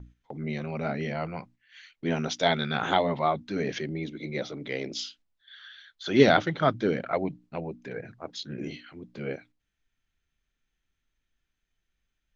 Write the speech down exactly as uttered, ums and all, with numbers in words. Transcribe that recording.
from me and all that. Yeah, I'm not really understanding that. However, I'll do it if it means we can get some gains. So yeah, I think I'd do it. I would I would do it. Absolutely. I would do it.